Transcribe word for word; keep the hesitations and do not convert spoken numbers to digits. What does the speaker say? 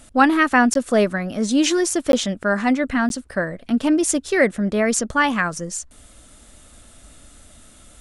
One half ounce of flavoring is usually sufficient for one hundred pounds of curd and can be secured from dairy supply houses.